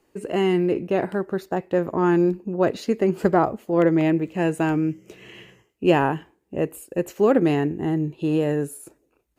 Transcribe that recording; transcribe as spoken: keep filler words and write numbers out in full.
and get her perspective on what she thinks about Florida Man, because, um, yeah, it's, it's Florida Man, and he is